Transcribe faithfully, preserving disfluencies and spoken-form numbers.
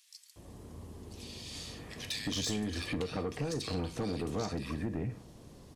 Écoutez, je suis votre avocat et pour l'instant mon devoir est de vous aider.